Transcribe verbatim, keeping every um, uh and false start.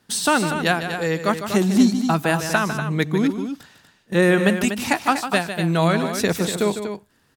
sådan, jeg øh, godt kan lide at være sammen med Gud. Øh, men det kan også være en nøgle til at forstå,